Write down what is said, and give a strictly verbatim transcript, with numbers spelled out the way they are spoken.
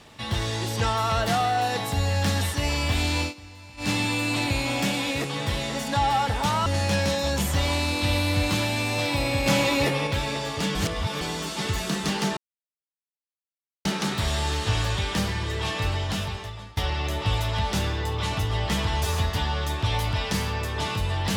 It's not hard to see. It's not hard to